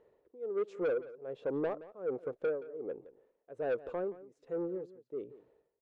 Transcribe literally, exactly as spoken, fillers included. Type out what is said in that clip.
Take me on rich roads, and I shall not pine for fair raiment, as I have pined these ten years with thee.